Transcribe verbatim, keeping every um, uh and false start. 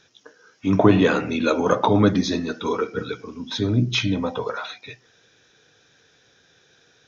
In quegli anni lavora come disegnatore per le produzioni cinematografiche.